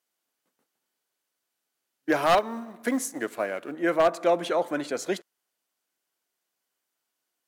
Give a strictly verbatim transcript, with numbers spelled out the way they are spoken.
Wir haben Pfingsten gefeiert und ihr wart, glaube ich, auch, wenn ich das richtig